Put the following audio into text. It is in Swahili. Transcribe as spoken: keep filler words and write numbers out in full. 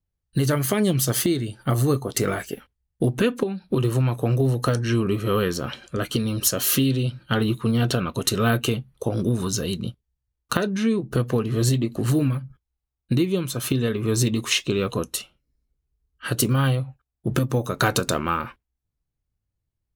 Nitamfanya msafiri avue koti lake. Upepo ulivuma kwa nguvu kadri ulivyoweza, lakini msafiri alijikunyata na koti lake kwa nguvu zaidi. Kadri upepo ulivyozidi kuvuma, ndivyo msafiri alivyozidi kushikilia koti. Hatimaye, upepo ukakata tamaa.